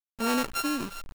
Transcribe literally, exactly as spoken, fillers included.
Why not two?